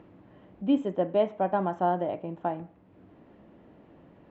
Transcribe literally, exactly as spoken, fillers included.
this is the best Prata Masala that I can find